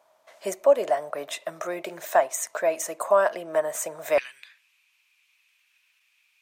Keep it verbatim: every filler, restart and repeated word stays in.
His body language and brooding face creates a quietly menacing villain.